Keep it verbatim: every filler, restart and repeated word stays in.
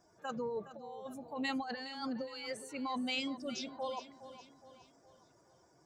do povo comemorando esse momento de colocar